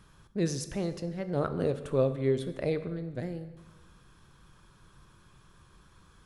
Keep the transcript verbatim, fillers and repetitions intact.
Missus Panton had not lived twelve years with Abram in vain.